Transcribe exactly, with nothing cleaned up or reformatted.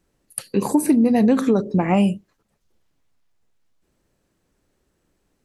الخوف اننا نغلط معاه.